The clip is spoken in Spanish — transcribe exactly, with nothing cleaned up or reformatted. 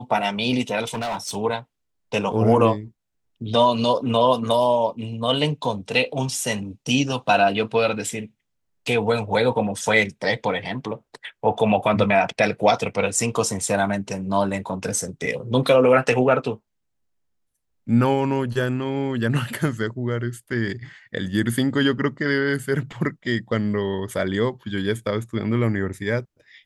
para mí literal fue una basura, te lo juro. Órale. No, no, no, no, no le encontré un sentido para yo poder decir qué buen juego como fue el tres por ejemplo, o como cuando me adapté al cuatro, pero el cinco sinceramente no le encontré sentido. ¿Nunca lo lograste jugar tú? No, no, ya no, ya no alcancé a jugar este, el Gear cinco. Yo creo que debe de ser porque cuando salió, pues yo ya estaba estudiando en la universidad